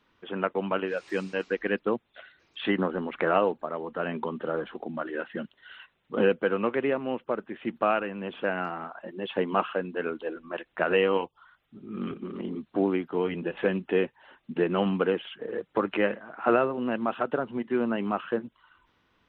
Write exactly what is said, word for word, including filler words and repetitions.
en la convalidación del decreto, sí nos hemos quedado para votar en contra de su convalidación. Eh, pero no queríamos participar en esa en esa imagen del, del mercadeo mm, impúdico, indecente de nombres, eh, porque ha dado una imagen, ha transmitido una imagen